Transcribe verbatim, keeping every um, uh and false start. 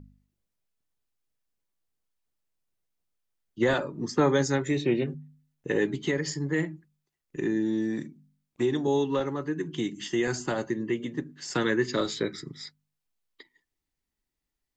Ya Mustafa, ben sana bir şey söyleyeceğim. Ee, bir keresinde e, benim oğullarıma dedim ki işte yaz tatilinde gidip sanayide çalışacaksınız.